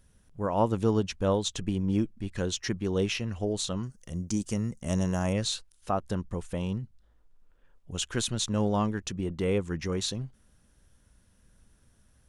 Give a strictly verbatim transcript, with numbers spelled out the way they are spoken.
Were all the village bells to be mute because tribulation wholesome and Deacon Ananias thought them profane? Was Christmas no longer to be a day of rejoicing?